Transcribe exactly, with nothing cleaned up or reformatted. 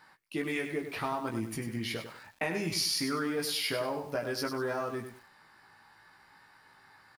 Give me a good comedy T V show. Any serious show that isn't reality.